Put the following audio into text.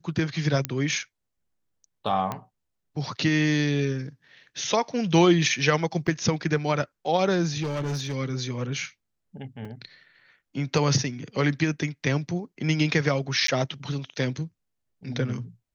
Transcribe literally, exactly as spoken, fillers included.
teve que virar dois. Tá. Porque só com dois já é uma competição que demora horas e horas e horas e horas. Uhum. Então, assim, a Olimpíada tem tempo e ninguém quer ver algo chato por tanto tempo. Entendeu? Uhum.